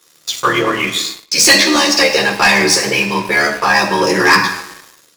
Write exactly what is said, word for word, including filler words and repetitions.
for your use. Decentralized identifiers enable verifiable interaction